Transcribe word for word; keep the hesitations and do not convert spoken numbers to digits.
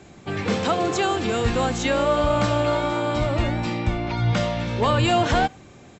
痛就有多久？我又何